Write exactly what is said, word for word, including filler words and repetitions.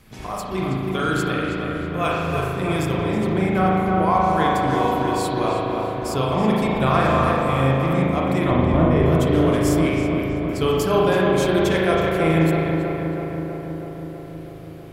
Possibly even Thursday. But the thing is, the winds may not cooperate too well for this swell. So I'm going to keep an eye on it and give you an update on Monday, let you know what I see. So until then, be sure to check out the cams.